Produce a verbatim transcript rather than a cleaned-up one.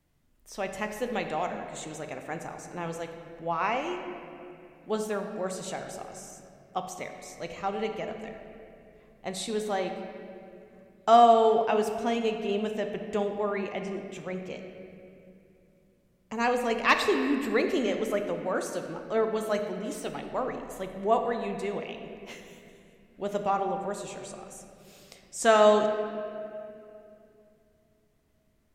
So I texted my daughter because she was like at a friend's house, and I was like, why was there Worcestershire sauce upstairs? Like, how did it get up there? And she was like, oh, I was playing a game with it, but don't worry, I didn't drink it. And I was like, actually, you drinking it was like the worst of my, or was like the least of my worries. Like, what were you doing with a bottle of Worcestershire sauce? So